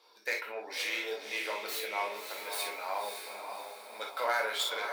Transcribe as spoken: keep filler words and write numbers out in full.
de tecnologia de nível nacional e internacional, uma clara estratégia